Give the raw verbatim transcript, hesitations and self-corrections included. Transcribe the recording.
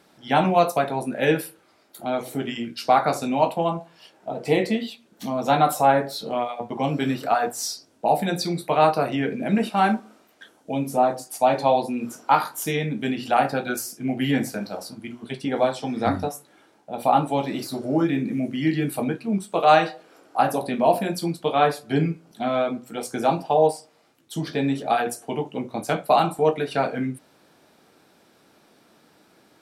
Januar zweitausendelf äh, für die Sparkasse Nordhorn äh, tätig. Äh, seinerzeit äh, begonnen bin ich als Baufinanzierungsberater hier in Emlichheim und seit zweitausendachtzehn bin ich Leiter des Immobiliencenters. Und wie du richtigerweise schon gesagt hast, äh, verantworte ich sowohl den Immobilienvermittlungsbereich als auch den Baufinanzierungsbereich, bin äh, für das Gesamthaus zuständig als Produkt- und Konzeptverantwortlicher im